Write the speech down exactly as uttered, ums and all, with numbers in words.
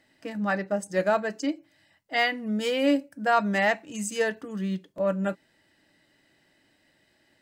कि हमारे पास जगह बचे and make the map easier to read और न